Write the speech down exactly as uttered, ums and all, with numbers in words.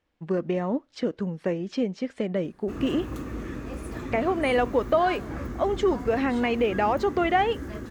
vừa béo chở thùng giấy trên chiếc xe đẩy cũ kỹ. Cái hộp này là của tôi, ông chủ cửa hàng này để đó cho tôi đấy.